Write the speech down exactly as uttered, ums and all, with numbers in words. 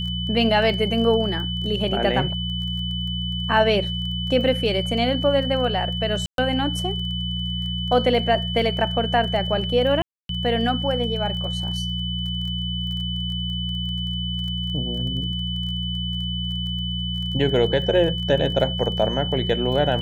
Venga, a ver, te tengo una ligerita vale. también. A ver, ¿qué prefieres? ¿Tener el poder de volar, pero solo de noche? ¿O tele- teletransportarte a cualquier hora, pero no puedes llevar cosas? Yo creo que tre- teletransportarme a cualquier lugar a mí